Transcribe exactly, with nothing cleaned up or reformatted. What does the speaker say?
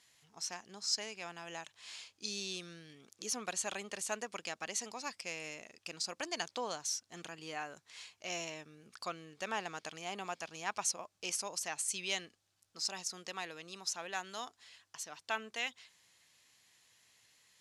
O sea, no sé de qué van a hablar. Y, mm, y eso me parece re interesante porque aparecen cosas que, que nos sorprenden a todas, en realidad. Em, con el tema de la maternidad y no maternidad pasó eso. O sea, si bien nosotras es un tema que lo venimos hablando hace bastante,